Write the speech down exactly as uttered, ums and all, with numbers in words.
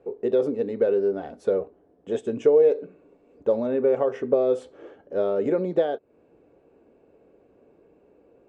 it doesn't get any better than that. So just enjoy it. Don't let anybody harsh your buzz. Uh, you don't need that